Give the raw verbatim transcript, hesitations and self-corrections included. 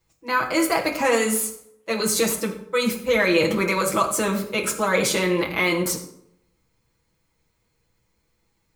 Now, is that because it was just a brief period where there was lots of exploration and